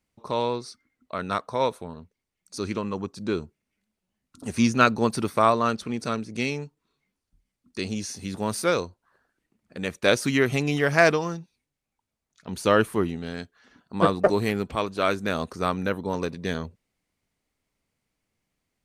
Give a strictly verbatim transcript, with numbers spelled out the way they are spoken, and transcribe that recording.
calls are not called for him, so he don't know what to do. If he's not going to the foul line twenty times a game, then he's he's going to sell. And if that's who you're hanging your hat on, I'm sorry for you, man. I might as well go ahead and apologize now because I'm never going to let it down.